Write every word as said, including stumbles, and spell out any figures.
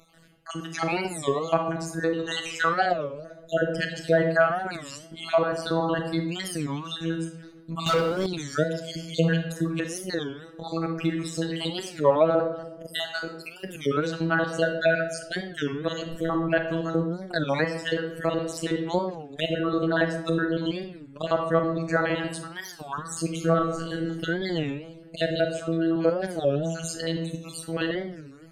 From the giant's resource, which runs in the and that's really what I was into this way.